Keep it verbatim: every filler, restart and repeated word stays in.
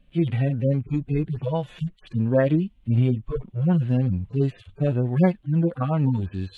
He'd had them two papers all fixed and ready, and he'd put one of them in place to feather right under our noses.